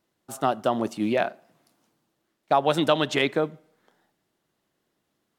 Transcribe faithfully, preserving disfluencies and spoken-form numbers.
God's not done with you yet. God wasn't done with Jacob.